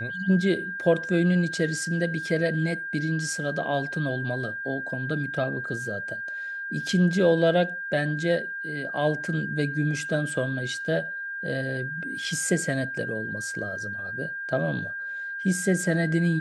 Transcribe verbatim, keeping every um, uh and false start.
birinci portföyünün içerisinde bir kere net birinci sırada altın olmalı. O konuda mutabıkız zaten. İkinci olarak bence e, altın ve gümüşten sonra işte e, hisse senetleri olması lazım abi. Tamam mı? Hisse senedinin